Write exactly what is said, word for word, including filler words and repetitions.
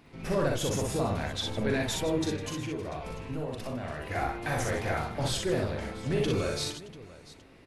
Products of Aflamax have been exported to Europe, North America, Africa, Australia, Middle East,